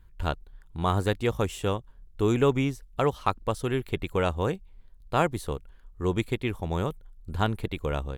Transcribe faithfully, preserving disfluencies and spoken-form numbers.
অৰ্থাৎ মাহজাতীয় শস্য, তৈলবীজ আৰু শাক-পাচলিৰ খেতি কৰা হয়, তাৰ পিছত ৰবি খেতিৰ সময়ত ধান খেতি কৰা হয়।